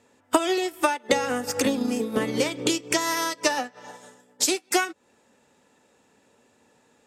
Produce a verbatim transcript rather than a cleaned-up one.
Only for dance, screaming my Lady Gaga. She come.